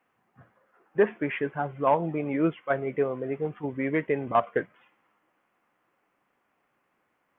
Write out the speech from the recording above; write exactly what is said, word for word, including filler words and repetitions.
This species has long been used by Native Americans who weave it in baskets.